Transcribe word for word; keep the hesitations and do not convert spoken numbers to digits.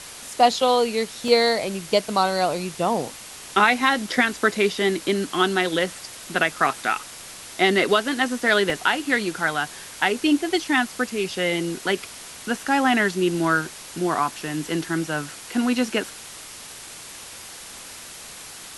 special. You're here and you get the monorail or you don't. I had transportation in on my list that I crossed off. And it wasn't necessarily this. I hear you, Carla. I think that the transportation, like the Skyliners need more more options in terms of, can we just get